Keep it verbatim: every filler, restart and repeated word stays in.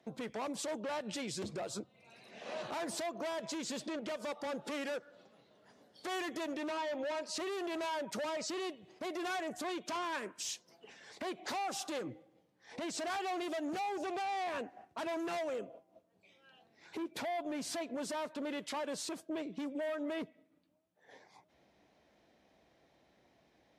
people. I'm so glad Jesus doesn't. I'm so glad Jesus didn't give up on Peter. Peter didn't deny him once. He didn't deny him twice. He didn't, he denied him three times. He cursed him. He said, I don't even know the man. I don't know him. He told me Satan was after me to try to sift me. He warned me.